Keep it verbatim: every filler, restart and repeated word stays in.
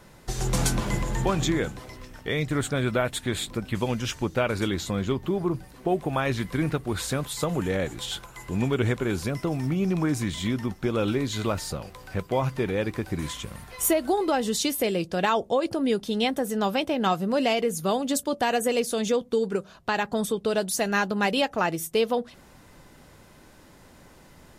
Bom dia. Entre os candidatos que, que vão disputar as eleições de outubro, pouco mais de trinta por cento são mulheres. O número representa o mínimo exigido pela legislação. Repórter Érica Christian. Segundo a Justiça Eleitoral, oito mil quinhentas e noventa e nove mulheres vão disputar as eleições de outubro. Para a consultora do Senado, Maria Clara Estevão,